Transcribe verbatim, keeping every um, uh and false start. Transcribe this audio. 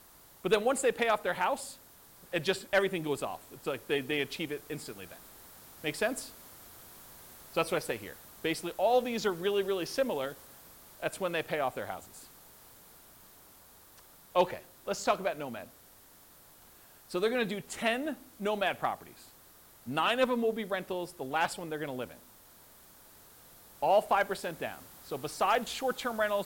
But then once they pay off their house, it just, everything goes off. It's like they, they achieve it instantly then. Make sense? So that's what I say here. Basically, all these are really, really similar. That's when they pay off their houses. Okay, let's talk about Nomad. So they're going to do ten Nomad properties. Nine of them will be rentals. The last one they're going to live in. All five percent down. So besides short-term rentals,